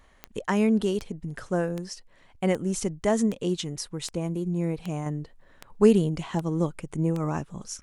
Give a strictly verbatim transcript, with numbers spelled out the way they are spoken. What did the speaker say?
The iron gate had been closed, and at least a dozen agents were standing near at hand, waiting to have a look at the new arrivals.